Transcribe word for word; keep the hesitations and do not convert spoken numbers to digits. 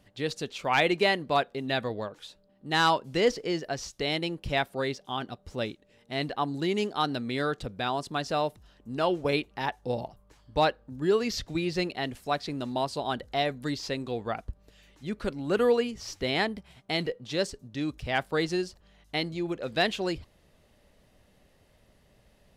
just to try it again, but it never works. Now, this is a standing calf raise on a plate, and I'm leaning on the mirror to balance myself, no weight at all, but really squeezing and flexing the muscle on every single rep. You could literally stand and just do calf raises, and you would eventually